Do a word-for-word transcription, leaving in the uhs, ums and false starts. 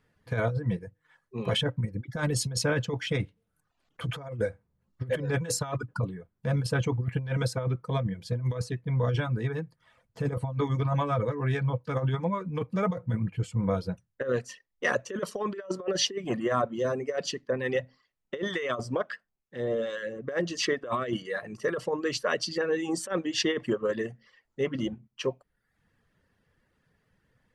Terazi miydi? Hı. Başak mıydı? Bir tanesi mesela çok şey, tutarlı. Evet. Rutinlerine sadık kalıyor. Ben mesela çok rutinlerime sadık kalamıyorum. Senin bahsettiğin bu ajandayı ben telefonda uygulamalar var. Oraya notlar alıyorum ama notlara bakmayı unutuyorsun bazen. Evet. Ya telefon biraz bana şey geliyor abi. Yani gerçekten hani elle yazmak e, bence şey daha iyi yani. Telefonda işte açacağın hani insan bir şey yapıyor böyle. Ne bileyim çok